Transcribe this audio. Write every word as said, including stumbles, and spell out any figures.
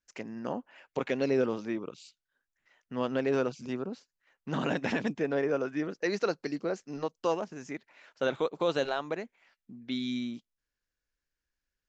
Es que no, porque no he leído los libros. No, no he leído los libros. No, lamentablemente no he leído los libros. He visto las películas, no todas, es decir, o sea, de los Juegos del Hambre vi